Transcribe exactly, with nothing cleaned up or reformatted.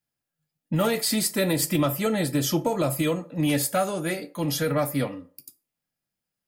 No existen estimaciones de su población ni estado de conservación.